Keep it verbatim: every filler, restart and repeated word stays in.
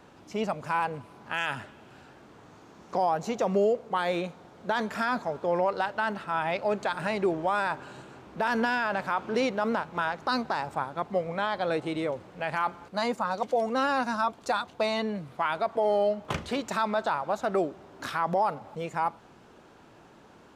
ที่สำคัญอ่ะก่อนที่จะมูฟไปด้านข้างของตัวรถและด้านท้ายอ้นจะให้ดูว่าด้านหน้านะครับรีดน้ำหนักมาตั้งแต่ฝากระโปรงหน้ากันเลยทีเดียวนะครับในฝากระโปรงหน้านะครับจะเป็นฝากระโปรงที่ทำมาจากวัสดุคาร์บอนนี่ครับ